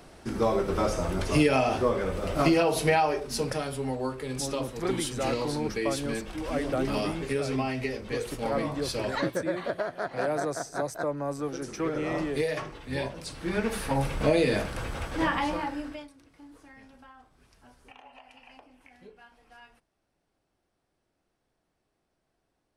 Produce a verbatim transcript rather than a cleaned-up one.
The dog at the best time. That's he uh, the dog at the best. He helps me out sometimes when we're working and stuff. We'll do some drills in the basement. Uh, he doesn't mind getting bit for me. So. Yeah, yeah. It's beautiful. Oh yeah. Now, have you been concerned about? Have you been concerned about the dog?